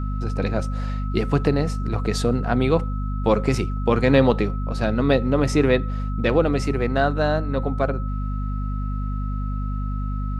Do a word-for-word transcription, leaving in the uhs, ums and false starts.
estrategias. Y después tenés los que son amigos porque sí, porque no hay motivo. O sea, no me, no me sirve, de bueno me sirve nada, no compar